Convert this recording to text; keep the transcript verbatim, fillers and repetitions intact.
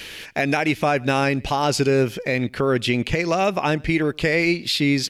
and ninety-five point nine positive, encouraging K-Love. I'm Peter Kay. She's